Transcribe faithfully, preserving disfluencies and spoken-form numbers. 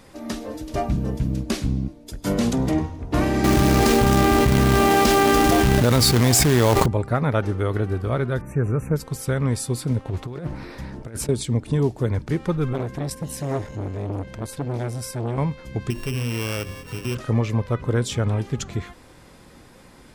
Danas u emisiji Oko Balkana, Radio Beograd je dva redakcija za svetsku scenu i susedne kulture. Predstavit ćemo knjigu koja ne pripada beletristica, da ima posebne veze sa njom. U pitanju je zbirka, možemo tako reći, analitičkih